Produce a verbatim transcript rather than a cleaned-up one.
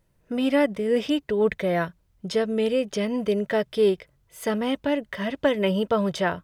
मेरा दिल ही टूट गया जब मेरे जन्मदिन का केक समय पर घर पर नहीं पहुंचा।